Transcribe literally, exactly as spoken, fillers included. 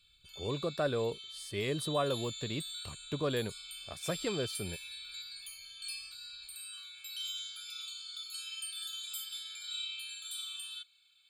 కోల్కతాలో సేల్స్ వాళ్ళ ఒత్తిడి తట్టుకోలేను, అసహ్యం వేస్తుంది.